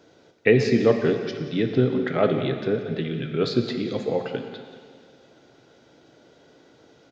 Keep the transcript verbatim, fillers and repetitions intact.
Elsie Locke studierte und graduierte an der University of Auckland.